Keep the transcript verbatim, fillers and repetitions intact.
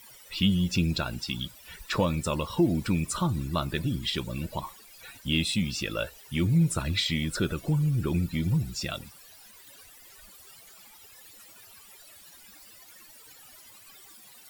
披荆斩棘，创造了厚重灿烂的历史文化，也续写了永载史册的光荣与梦想。